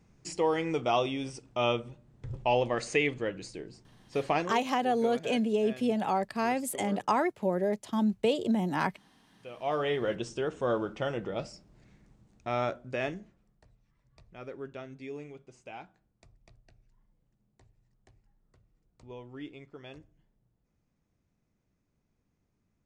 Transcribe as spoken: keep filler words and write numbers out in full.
Storing the values of all of our saved registers. So finally, I had a look in the A P N archives, and our reporter, Tom Bateman, act- the R A register for our return address. Uh, then, now that we're done dealing with the stack, we'll re-increment